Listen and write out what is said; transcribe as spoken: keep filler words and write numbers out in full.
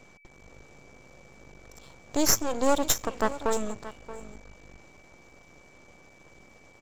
песня лерочка покойник